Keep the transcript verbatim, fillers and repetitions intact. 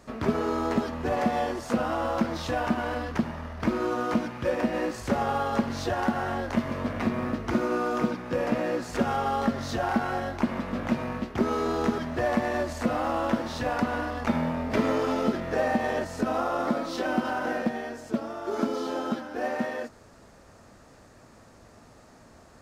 Good day, sunshine. Good day, sunshine. Good day, sunshine. Good day, sunshine. Good day, sunshine. Good day.